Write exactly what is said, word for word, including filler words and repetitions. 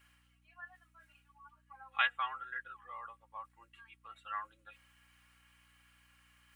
I found a little crowd of about twenty people surrounding the